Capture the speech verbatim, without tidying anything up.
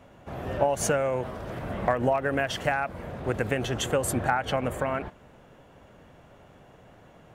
Also, our logger mesh cap with the vintage Filson patch on the front.